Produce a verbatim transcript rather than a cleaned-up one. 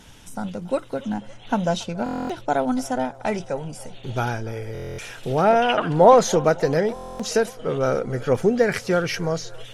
د ګډ ګډ نه همدا شیوه خبرونه سره اړیکه ونیسي. بله و ما صحبت نمی صرف میکروفون در اختیار شماست.